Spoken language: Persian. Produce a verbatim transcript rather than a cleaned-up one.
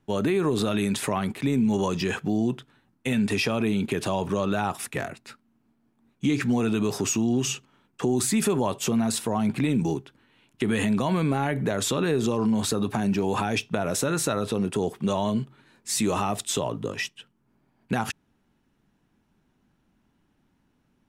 واده روزالیند فرانکلین مواجه بود، انتشار این کتاب را لغو کرد. یک مورد به خصوص توصیف واتسون از فرانکلین بود که به هنگام مرگ در سال هزار و نهصد و پنجاه و هشت بر اثر سرطان تخمدان سی و هفت سال داشت. نقش